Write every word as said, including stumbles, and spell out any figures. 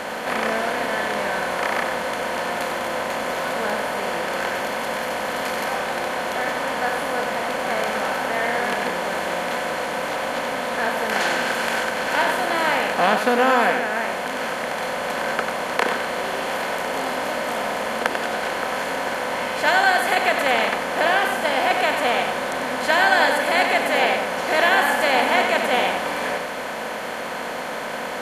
Asanai. Shalas Hecate, Peraste Hecate. Shalas Hecate, Peraste Hecate.